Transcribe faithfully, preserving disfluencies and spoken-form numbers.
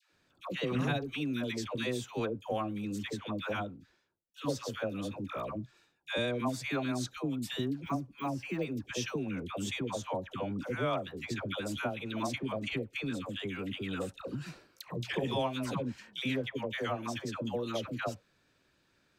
okej, men det här är min, liksom, det är så ett barn minns liksom att det här låtsasföräldrar och sånt där. Man ser dem i en skoltid, man, man ser inte personer utan man ser vad saker de rör vid. Till exempel en slärinne, man ser bara pekpinne som flyger omkring i luften. Och barnen som leker bort i hörnan, man ser liksom bollar som kastas.